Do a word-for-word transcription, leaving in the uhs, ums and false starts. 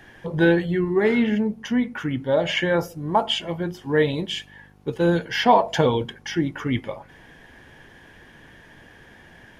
The Eurasian treecreeper shares much of its range with the short-toed treecreeper.